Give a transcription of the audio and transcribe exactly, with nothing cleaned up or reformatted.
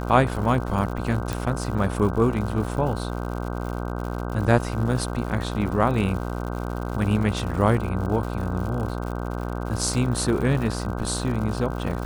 I, for my part, began to fancy my forebodings were false, and that he must be actually rallying when he mentioned riding and walking on the moors, and seemed so earnest in pursuing his object.